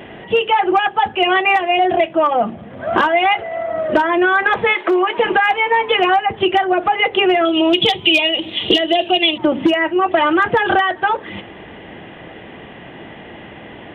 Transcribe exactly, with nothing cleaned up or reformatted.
Chicas guapas que van a ir a ver el recodo. A ver. No, no, no se escuchan, todavía no han llegado las chicas guapas. Yo aquí veo muchas que ya las veo con entusiasmo para más al rato.